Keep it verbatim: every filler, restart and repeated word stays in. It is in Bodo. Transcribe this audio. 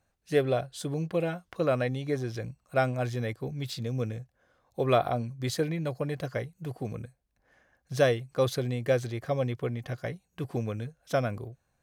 जेब्ला सुबुंफोरा फोलानायनि गेजेरजों रां आर्जिनायखौ मिथिनो मोनो, अब्ला आं बिसोरनि नखरनि थाखाय दुखु मोनो, जाय गावसोरनि गाज्रि खामानिफोरनि थाखाय दुखु मोनो जानांगौ।